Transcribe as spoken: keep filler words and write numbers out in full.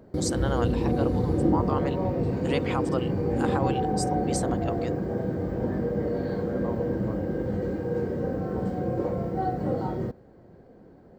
مسننة ولا حاجة اربطهم في بعض واعمل ربح افضل احاول اصطاد بيه سمك او كده.